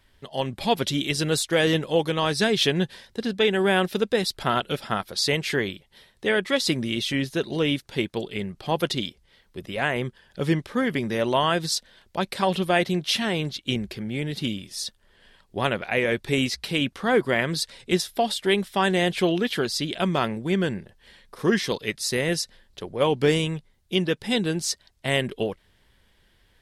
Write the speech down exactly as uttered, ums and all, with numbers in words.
On Poverty is an Australian organisation that has been around for the best part of half a century. They're addressing the issues that leave people in poverty, with the aim of improving their lives by cultivating change in communities. One of A O P's key programs is fostering financial literacy among women, crucial, it says, to well-being, independence and autonomy.